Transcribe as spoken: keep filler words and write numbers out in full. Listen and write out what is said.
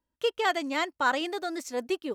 തർക്കിക്കാതെ ഞാൻ പറയുന്നതൊന്ന് ശ്രദ്ധിക്കൂ.